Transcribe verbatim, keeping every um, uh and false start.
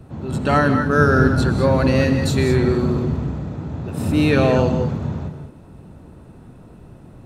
Those darn birds are going into the field